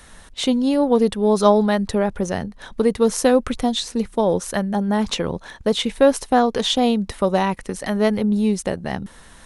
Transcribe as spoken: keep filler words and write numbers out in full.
She knew what it was all meant to represent, but it was so pretentiously false and unnatural that she first felt ashamed for the actors and then amused at them.